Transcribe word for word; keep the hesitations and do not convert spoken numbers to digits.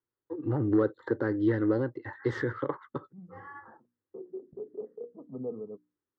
Membuat ketagihan banget ya, itu. Bener bener.